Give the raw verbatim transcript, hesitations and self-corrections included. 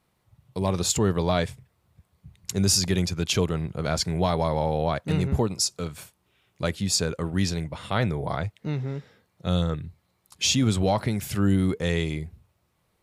a lot of the story of her life, and this is getting to the children of asking why, why, why, why, why, and mm-hmm. the importance of, like you said, a reasoning behind the why. Mm-hmm. Um, she was walking through a